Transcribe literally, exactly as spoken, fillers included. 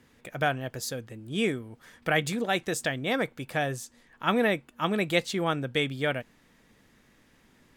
about an episode than you, but I do like this dynamic because I'm gonna I'm gonna get you on the Baby Yoda.